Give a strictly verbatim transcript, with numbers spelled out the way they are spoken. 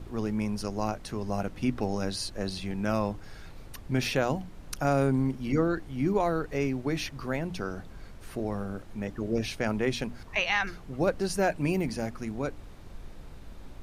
really means a lot to a lot of people, as as you know. Michelle, um, you're you are a wish granter for Make-A-Wish Foundation. I am. What does that mean exactly? What